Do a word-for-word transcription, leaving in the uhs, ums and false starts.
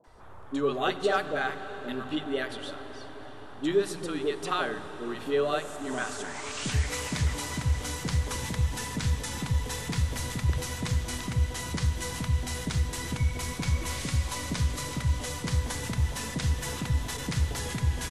Do a light jack back and repeat the exercise. Do this until you get tired or you feel like you're mastering.